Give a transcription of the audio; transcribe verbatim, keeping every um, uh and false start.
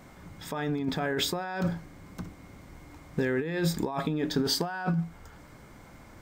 find the entire slab. There it is, locking it to the slab.